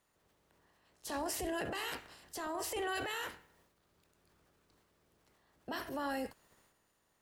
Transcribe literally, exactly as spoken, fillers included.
Cháu xin lỗi bác, cháu xin lỗi bác. Bác voi